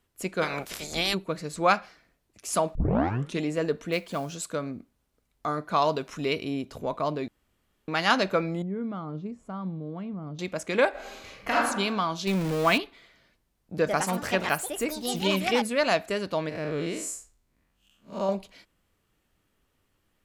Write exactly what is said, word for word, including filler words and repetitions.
tu sais, comme crier ou quoi que ce soit, qui sont que les ailes de poulet qui ont juste comme un quart de poulet et trois quarts de... Une manière de comme mieux manger sans moins manger. Parce que là, quand tu viens manger moins, de, de façon, façon très drastique, drastique tu viens réduire la vitesse de ton métabolisme. Donc,